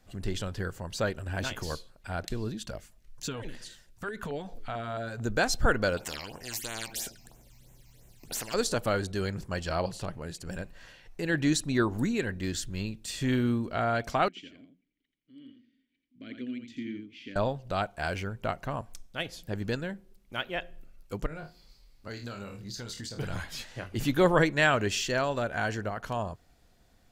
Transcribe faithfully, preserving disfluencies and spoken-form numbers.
documentation on the Terraform site on HashiCorp nice. uh, to be able to do stuff. So very, nice. very cool. Uh, the best part about it, though, is that some other stuff I was doing with my job, I'll talk about in just a minute, introduced me or reintroduced me to uh, Cloud Shell by going to shell dot azure dot com. Nice. Have you been there? Not yet. Open it up. Oh, no, no, he's going to screw something up. Yeah. If you go right now to shell dot azure dot com,